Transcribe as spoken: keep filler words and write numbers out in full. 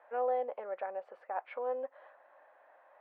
Adrenaline in Regina, Saskatchewan.